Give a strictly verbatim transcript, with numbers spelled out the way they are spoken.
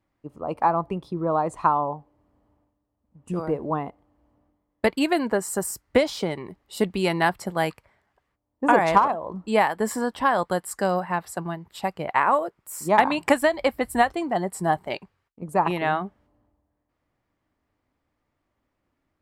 Like, I don't think he realized how deep sure. it went. But even the suspicion should be enough to, like, this is a right, child. Yeah, this is a child. Let's go have someone check it out. Yeah. I mean, because then if it's nothing, then it's nothing. Exactly. You know?